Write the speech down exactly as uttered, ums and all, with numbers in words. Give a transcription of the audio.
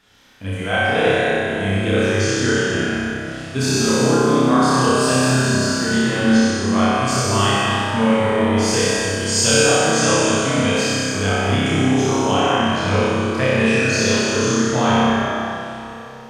And if you act today, you'll even get a free security camera. This is an award-winning arsenal of sensors and security cameras to provide peace of mind knowing you're always safe. Just set it up yourself in a few minutes without any tools or wiring. There's no technician or salesperson required.